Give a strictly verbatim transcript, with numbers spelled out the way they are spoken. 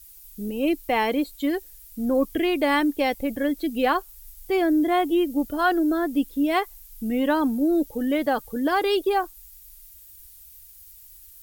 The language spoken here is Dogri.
में पेरिस च नोट्रे डेम कैथेड्रल च गेआ ते अंदरै गी गुफानुमा दिक्खियै मेरा मूंह् खु'ल्ले दा खु'ल्ला रेही गेआ।